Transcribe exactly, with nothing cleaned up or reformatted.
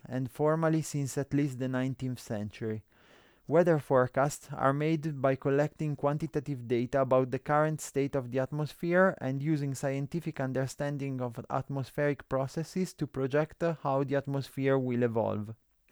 and formally since at least the nineteenth century. Weather forecasts are made by collecting quantitative data about the current state of the atmosphere and using scientific understanding of atmospheric processes to project how the atmosphere will evolve.